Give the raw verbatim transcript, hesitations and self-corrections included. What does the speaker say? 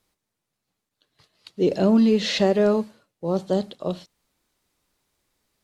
The only shadow was that of